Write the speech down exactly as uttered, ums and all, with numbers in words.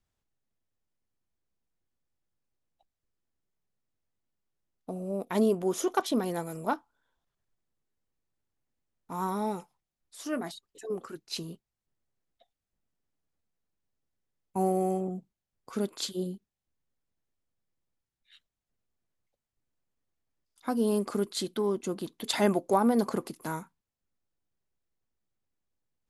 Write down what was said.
어, 아니, 뭐 술값이 많이 나가는 거야? 아, 술을 마시면 좀 그렇지. 어, 그렇지. 하긴, 그렇지. 또 저기 또 잘 먹고 하면은 그렇겠다.